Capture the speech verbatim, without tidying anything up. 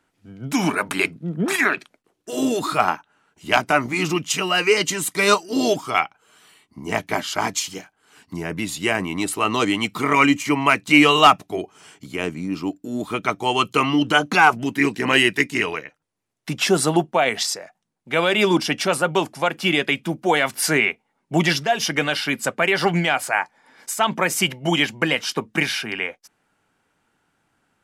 Дура, блядь, блядь! Ухо! Я там вижу человеческое ухо! Не кошачье, не обезьянье, не слоновье, не кроличью, мать ее, лапку! Я вижу ухо какого-то мудака в бутылке моей текилы! Ты чё залупаешься? Говори лучше, чё забыл в квартире этой тупой овцы? Будешь дальше гоношиться, порежу в мясо! Сам просить будешь, блядь, чтоб пришили!